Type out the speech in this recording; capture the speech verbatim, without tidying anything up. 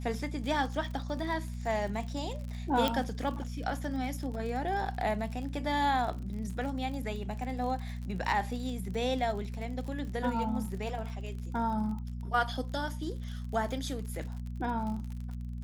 فالست دي هتروح تاخدها في مكان هي اه كانت اتربت فيه اصلا وهي صغيره، آه، مكان كده بالنسبه لهم يعني زي مكان اللي هو بيبقى فيه زباله والكلام ده كله، يفضلوا يلموا اه الزباله والحاجات دي، اه وهتحطها فيه وهتمشي وتسيبها. اه